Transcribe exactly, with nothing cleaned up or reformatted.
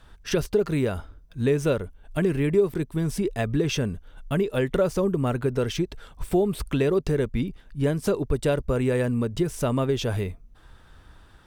शस्त्रक्रिया, लेसर आणि रेडिओफ्रिक्वेन्सी ॲब्लेशन आणि अल्ट्रासाऊंड मार्गदर्शित फोम स्क्लेरोथेरपी यांचा उपचार पर्यायांमध्ये समावेश आहे.